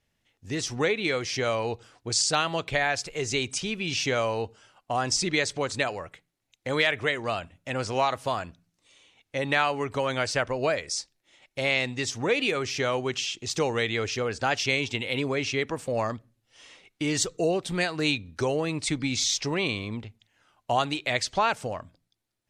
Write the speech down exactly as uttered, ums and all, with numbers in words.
This radio show was simulcast as a T V show on C B S Sports Network. And we had a great run, and it was a lot of fun. And now we're going our separate ways. And this radio show, which is still a radio show, it's not changed in any way, shape, or form, is ultimately going to be streamed on the X platform.